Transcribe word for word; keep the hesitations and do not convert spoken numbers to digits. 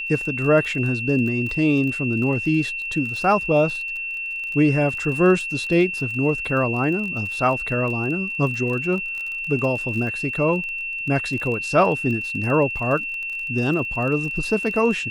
If the direction has been maintained from the northeast to the southwest, we have traversed the states of North Carolina, of South Carolina, of Georgia, the Gulf of Mexico, Mexico itself in its narrow part, then a part of the Pacific Ocean.